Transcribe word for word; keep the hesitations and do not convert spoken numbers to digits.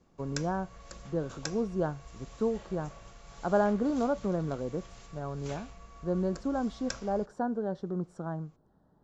האונייה דרך גרוזיה וטורקיה, אבל האנגלים לא נתנו להם לרדת מהאונייה, והם נאלצו להמשיך לאלכסנדריה שבמצרים.